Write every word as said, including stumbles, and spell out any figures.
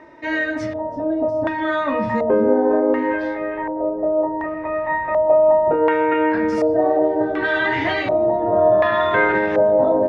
And to make some wrong things right, I decided I'm not hanging around.